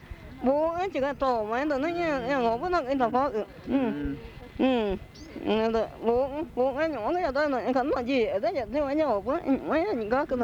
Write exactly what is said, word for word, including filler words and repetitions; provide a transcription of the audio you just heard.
bố ấy chỉ cần tổ mấy tụi nó như ngó bữa nó cái thằng có ừ ừ bố bố ấy nhỏ cái giờ tôi nói khẩn là gì ở đấy giờ theo anh nhỏ bố mấy những có cái